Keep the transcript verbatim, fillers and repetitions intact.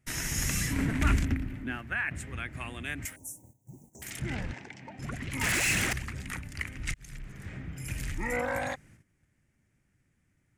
Now that's what I call an entrance.